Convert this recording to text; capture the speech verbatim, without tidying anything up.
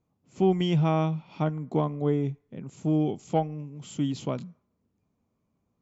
Foo Mee Har Han Guangwei and Foo Fong Swee Suan